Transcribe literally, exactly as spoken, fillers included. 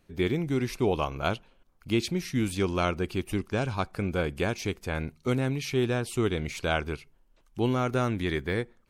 Derin görüşlü olanlar, geçmiş yüzyıllardaki Türkler hakkında gerçekten önemli şeyler söylemişlerdir. Bunlardan biri de